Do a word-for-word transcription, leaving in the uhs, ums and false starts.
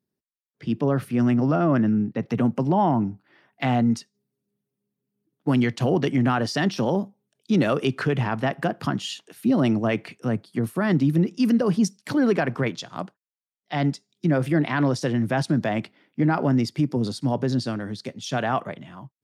people are feeling alone and that they don't belong. And when you're told that you're not essential, you know, it could have that gut punch feeling like, like your friend, even, even though he's clearly got a great job. And, you know, if you're an analyst at an investment bank, you're not one of these people who's a small business owner who's getting shut out right now.